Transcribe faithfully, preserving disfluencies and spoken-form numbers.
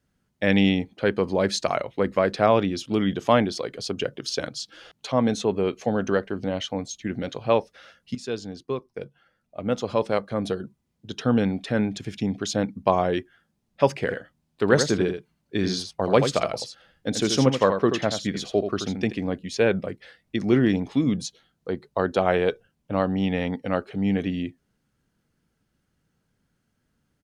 any type of lifestyle. Like vitality is literally defined as like a subjective sense. Tom Insel, the former director of the National Institute of Mental Health, he says in his book that uh, mental health outcomes are determined ten to fifteen percent by healthcare. The rest, the rest of it is our lifestyles. lifestyles. And, and so, so, so much of our approach has to be this whole person thinking, like you said, like it literally includes like our diet and our meaning and our community.